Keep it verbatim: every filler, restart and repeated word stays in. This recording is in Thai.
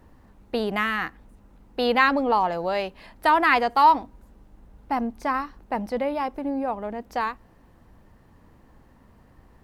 ปีหน้าปีหน้ามึงรอเลยเว้ยเจ้านายจะต้องแปมจ๊ะแปมจะได้ย้ายไปนิวยอร์กแล้วนะจ๊ะ